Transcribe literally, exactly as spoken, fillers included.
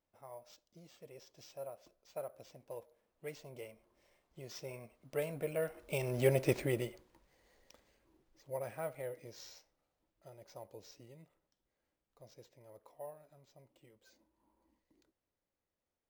how easy it is to set up, set up a simple racing game using Brain Builder in Unity three D. So what I have here is an example scene consisting of a car and some cubes.